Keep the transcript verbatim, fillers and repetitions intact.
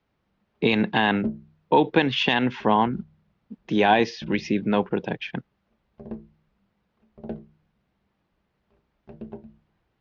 In an open chanfron, the eyes receive no protection.